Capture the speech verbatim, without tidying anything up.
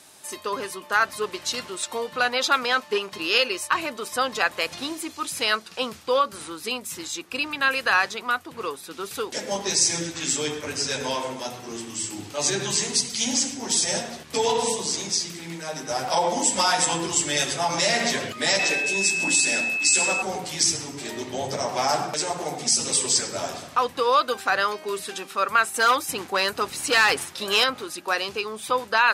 Citou resultados obtidos com o planejamento, dentre eles a redução de até quinze por cento em todos os índices de criminalidade em Mato Grosso do Sul. O que aconteceu de dezoito para dezenove no Mato Grosso do Sul? Nós reduzimos quinze por cento todos os índices de criminalidade, alguns mais, outros menos. Na média, média quinze por cento. Isso é uma conquista do quê? Do bom trabalho, mas é uma conquista da sociedade. Ao todo, farão o curso de formação cinquenta oficiais, quinhentos e quarenta e um soldados